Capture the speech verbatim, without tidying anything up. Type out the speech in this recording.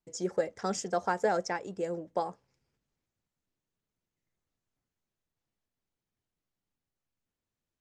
机会，堂食的话再要加一点五磅。